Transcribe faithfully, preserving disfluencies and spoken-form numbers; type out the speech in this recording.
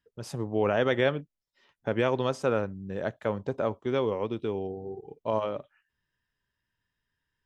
مثلا بيبقوا لعيبه جامد، فبياخدوا مثلا اكونتات او كده ويقعدوا تو- اه